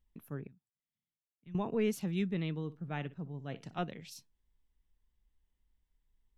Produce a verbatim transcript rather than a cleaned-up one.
for you. In what ways have you been able to provide a pebble of light to others?